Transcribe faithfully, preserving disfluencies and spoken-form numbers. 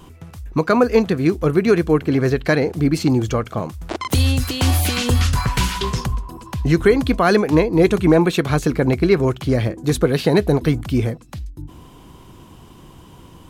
मुकम्मल इंटरव्यू और video report के लिए विजिट करें B B C news dot com. Ukraine की पार्लियामेंट ने नेटो की मेंबरशिप हासिल करने के लिए वोट किया है, जिस पर रशिया ने तनकीद की है।